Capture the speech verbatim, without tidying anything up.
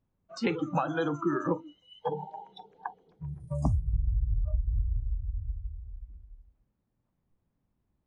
Take it, my little girl.